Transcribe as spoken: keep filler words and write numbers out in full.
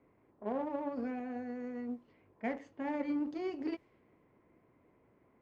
Ого, как старенький глин.